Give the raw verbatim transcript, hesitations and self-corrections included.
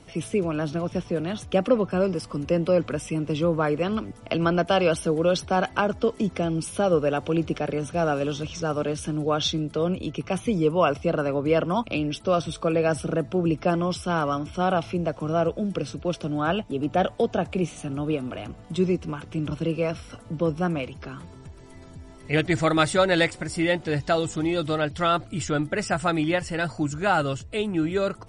decisivo en las negociaciones que ha provocado el descontento del presidente Joe Biden. El mandatario aseguró estar harto y cansado de la política arriesgada de los legisladores en Washington y que casi llevó al cierre de gobierno, e instó a sus colegas republicanos a avanzar a fin de acordar un presupuesto anual y evitar otra crisis en noviembre. Judith Martín Rodríguez, Voz de América. En otra información, el expresidente de Estados Unidos, Donald Trump, y su empresa familiar serán juzgados en New York